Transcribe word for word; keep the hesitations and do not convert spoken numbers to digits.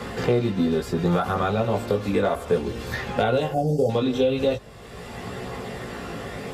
خیلی دیر رسیدیم و عملا آفتاب دیگه رفته بود. برای همین دنبال جایی گشت